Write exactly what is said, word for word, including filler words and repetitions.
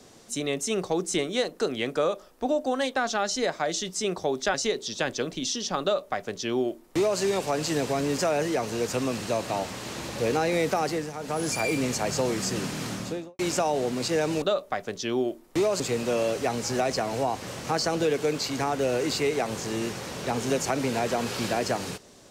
今年进口检验更严格，不过国内大闸蟹还是进口闸蟹只占整体市场的百分之五。主要是因为环境的关系，再来是养殖的成本比较高。对，那因为大蟹它它是采一年采收一次，所以说依照我们现在目的百分之五，主要目前的养殖来讲的话，它相对的跟其他的一些养殖养殖的产品来讲比来讲。